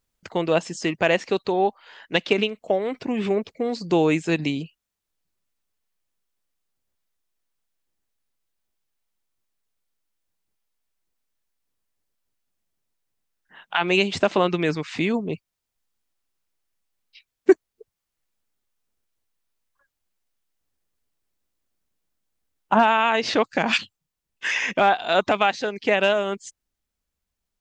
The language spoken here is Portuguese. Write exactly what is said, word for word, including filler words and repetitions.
quando eu assisto ele. Parece que eu tô naquele encontro junto com os dois ali. Amiga, a gente tá falando do mesmo filme? Ai, chocar. Eu, eu tava achando que era antes.